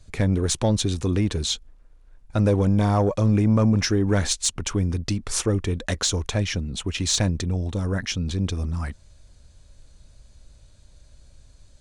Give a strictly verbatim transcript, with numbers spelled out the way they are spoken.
came the responses of the leaders, and there were now only momentary rests between the deep-throated exhortations which he sent in all directions into the night.